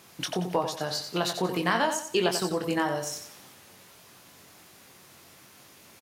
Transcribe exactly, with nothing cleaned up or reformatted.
compostes, les coordinades i les subordinades.